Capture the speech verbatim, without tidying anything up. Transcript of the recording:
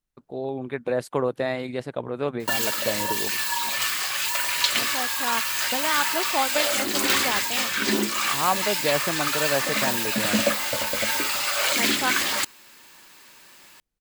को उनके dress code होते हैं, एक जैसे कपड़े होते हैं, वो बेकार लगता है मेरे को। अच्छा अच्छा, मतलब आप लोग फॉर्मल ड्रेस में नहीं जाते हैं? हाँ मतलब जैसे मन करे वैसे पहन लेते हैं। अच्छा।